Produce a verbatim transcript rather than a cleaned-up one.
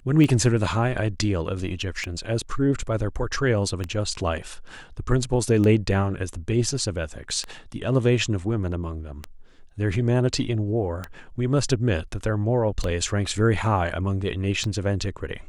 When we consider the high ideal of the Egyptians as proved by their portrayals of a just life, the principles they laid down as the basis of ethics, the elevation of women among them, their humanity in war, we must admit that their moral place ranks very high among the nations of antiquity.